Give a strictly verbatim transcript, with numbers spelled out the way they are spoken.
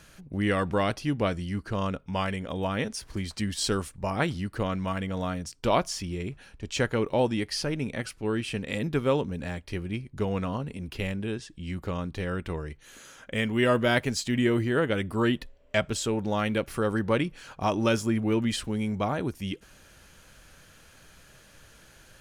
We are brought to you by the Yukon Mining Alliance. Please do surf by yukon mining alliance dot c a to check out all the exciting exploration and development activity going on in Canada's Yukon Territory. And we are back in studio here. I got a great episode lined up for everybody. Uh, Leslie will be swinging by with the